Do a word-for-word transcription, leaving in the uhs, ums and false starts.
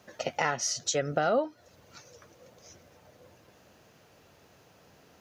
Okay, asked Jimbo.